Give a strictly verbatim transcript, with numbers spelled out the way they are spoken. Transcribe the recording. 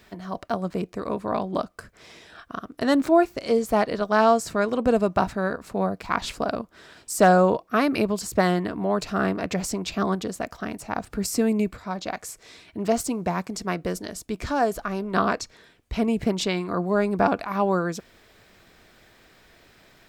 and help elevate their overall look. Um, and then fourth is that it allows for a little bit of a buffer for cash flow. So I'm able to spend more time addressing challenges that clients have, pursuing new projects, investing back into my business because I am not penny pinching or worrying about hours.